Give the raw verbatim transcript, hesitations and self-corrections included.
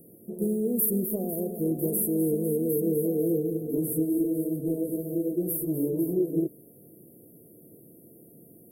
की सिफात बस गुज़र गए रसूल